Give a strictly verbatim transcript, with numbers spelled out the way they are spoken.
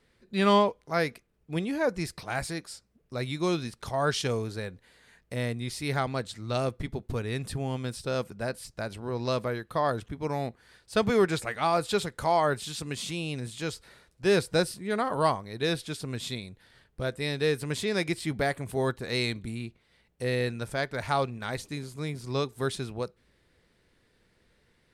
You know, like when you have these classics, like you go to these car shows and and you see how much love people put into them and stuff. That's that's real love by your cars. People don't. Some people are just like, oh, it's just a car. It's just a machine. It's just this. That's you're not wrong. It is just a machine. But at the end of the day, it's a machine that gets you back and forth to A and B. And the fact that how nice these things look versus what